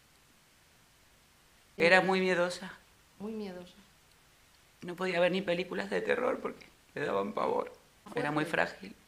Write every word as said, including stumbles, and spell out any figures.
¿Era muy miedosa? Muy miedosa. No podía ver ni películas de terror porque le daban pavor. Era muy frágil.